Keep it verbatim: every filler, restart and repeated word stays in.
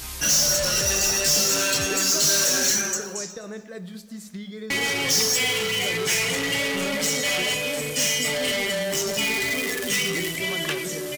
Le roi Internet, la Justice League et les autres.